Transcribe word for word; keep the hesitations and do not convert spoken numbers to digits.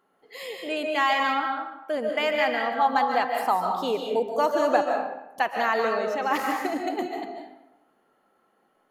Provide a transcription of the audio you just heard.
ดีใจเนาะตื่นเต้นอะเนาะพอมันแบบสองขีดปุ๊บก็คือแบบจัดงานเลยใช่ปะ